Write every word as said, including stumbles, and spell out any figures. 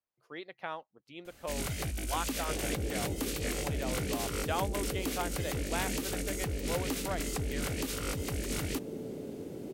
create an account, redeem the code, LOCKEDONNHL, get twenty dollars off. Download Game Time today. Last minute ticket, lowest price, guaranteed.